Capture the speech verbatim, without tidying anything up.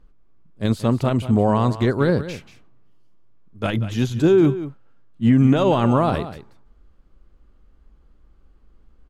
And sometimes, and sometimes morons, morons get rich. Get rich. They, they just do. do. You, you know, know I'm right. right.